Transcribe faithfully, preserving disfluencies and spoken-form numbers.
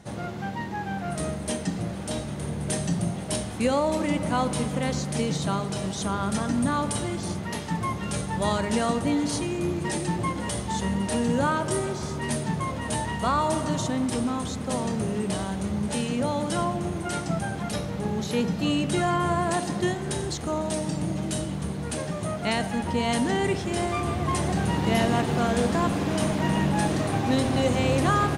Fjórir kátir þrestir sátu saman nátvist, vor ljóðin sín sungu af list. Báðu söngum ást og unaðindi og róm, húsitt í björtum skóm. Ef þú kemur hér, þegar kvölda fer, muntu heyra